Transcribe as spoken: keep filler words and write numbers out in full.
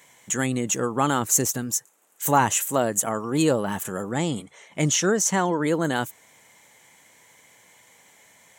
drainage or runoff systems. Flash floods are real after a rain, and sure as hell real enough